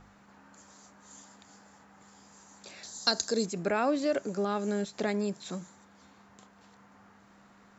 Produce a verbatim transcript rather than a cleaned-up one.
открыть браузер главную страницу